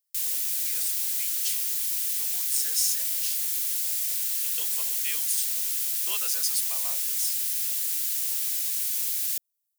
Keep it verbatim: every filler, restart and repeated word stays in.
Êxodo vinte, do um ao dezessete. Então falou Deus todas essas palavras.